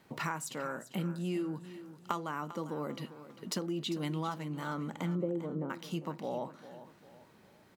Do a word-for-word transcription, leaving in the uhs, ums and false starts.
pastor, and you allowed the Lord to lead you in loving them, and they were not capable